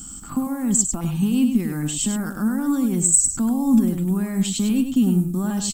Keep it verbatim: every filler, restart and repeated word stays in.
Chorus behavior. Sure early is scolded, where shaking blush.